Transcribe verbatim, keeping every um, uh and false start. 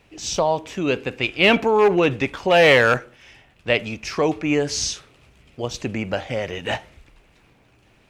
saw to it that the emperor would declare that Eutropius was to be beheaded.